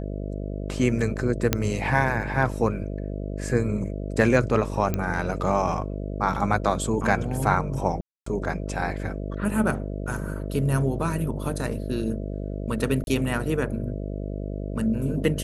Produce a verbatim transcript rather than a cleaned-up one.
ทีมหนึ่งก็จะมีห้าห้าคน ซึ่งจะเลือกตัวละครมาแล้วก็มาเอามาต่อสู้อ๋กันฟาร์มอ ของสู้กันใช่ครับ ถ้าถ้าแบบอ่าเกมแนวโมบ้าที่ผมเข้าใจคือ เหมือนจะเป็นเกมแนวที่แบบ เหมือนเป็น